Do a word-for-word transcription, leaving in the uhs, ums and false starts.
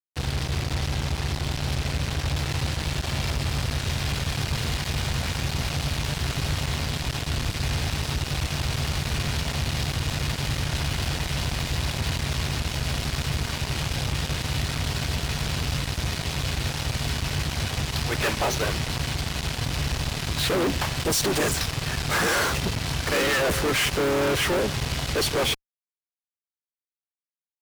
We can pass them. Shall we? Let's do that. Okay, uh, first uh, shore. Let's pass.